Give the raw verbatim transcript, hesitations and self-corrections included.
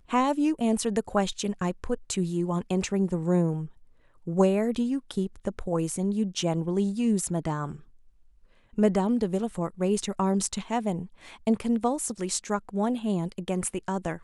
Have you answered the question I put to you on entering the room? Where do you keep the poison you generally use, madame? Madame de Villefort raised her arms to heaven and convulsively struck one hand against the other.